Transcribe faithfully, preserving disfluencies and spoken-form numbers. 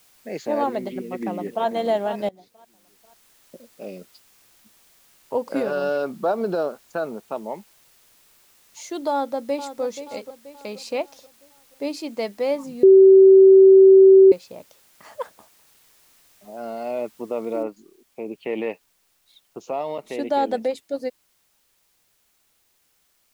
Neyse, her Devam gün edelim yeni bakalım. bilgi. Daha neler var neler. Evet. Okuyorum. Ee, ben mi de sen mi? Tamam. Şu dağda beş boş e- eşek, beşi de bez y- eşek. Ee, evet, bu da biraz tehlikeli. Kısa ama Şu tehlikeli. dağda beş boş